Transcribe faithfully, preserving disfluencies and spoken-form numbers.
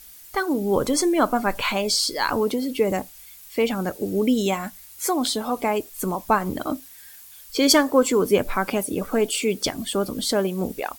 但我就是没有办法开始啊，我就是觉得非常的无力啊，这种时候该怎么办呢？其实像过去我自己的 podcast 也会去讲说怎么设立目标，